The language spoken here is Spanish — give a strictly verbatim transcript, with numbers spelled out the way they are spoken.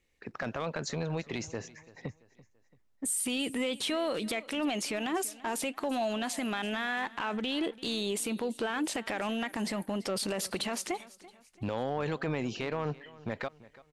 que cantaban canciones muy tristes. Sí, de hecho, ya que lo mencionas, hace como una semana Avril y Simple Plan sacaron una canción juntos. ¿La escuchaste? No, es lo que me dijeron. Me acaban